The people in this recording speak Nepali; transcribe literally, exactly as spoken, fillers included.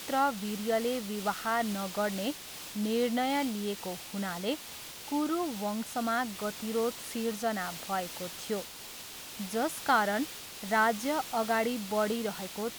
पुत्रवीर्यले विवाह नगर्ने निर्णय लिएको हुनाले कुरु वंशमा गतिरोध सिर्जना भएको थियो, जसकारण राज्य अगाडि बढिरहेको